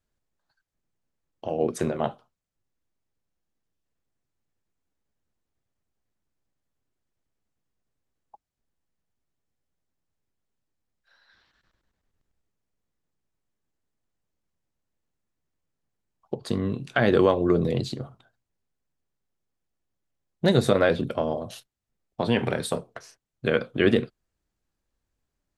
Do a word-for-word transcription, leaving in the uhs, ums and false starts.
哦，真的吗？我听《爱的万物论》那一集嘛，那个算那一集哦，好像也不太算，有有一点